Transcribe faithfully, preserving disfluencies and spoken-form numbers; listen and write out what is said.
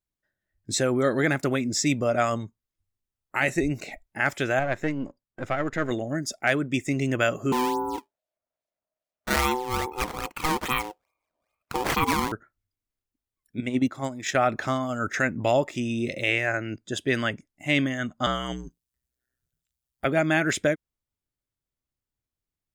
So we're we're gonna have to wait and see. But um, I think after that, I think if I were Trevor Lawrence, I would be thinking about who maybe calling Shad Khan or Trent Baalke and just being like, "Hey man, um, I've got mad respect